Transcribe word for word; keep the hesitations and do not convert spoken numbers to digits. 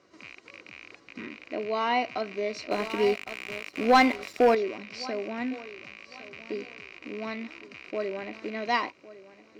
The y of this will have to be one forty-one. So one, be one forty-one if we know that.